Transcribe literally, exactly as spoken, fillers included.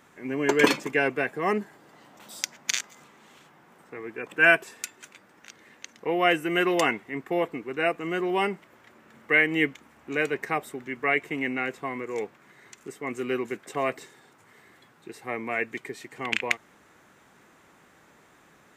and then we're ready to go back on. So we got that. Always the middle one, important. Without the middle one, brand new leather cups will be breaking in no time at all. This one's a little bit tight, just homemade because you can't buy.